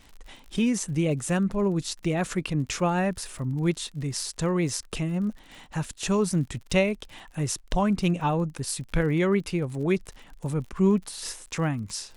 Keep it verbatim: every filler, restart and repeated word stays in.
He is the example which the African tribes from which these stories came have chosen to take as pointing out the superiority of wit over brute strength.